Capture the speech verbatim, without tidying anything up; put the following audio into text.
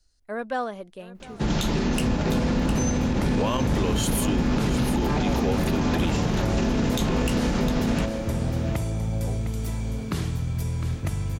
Arabella had gained two. one plus two is equal to three.